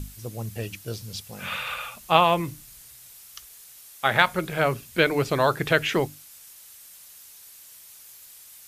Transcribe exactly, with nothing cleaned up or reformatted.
the one-page business plan? Um, I happen to have been with an architectural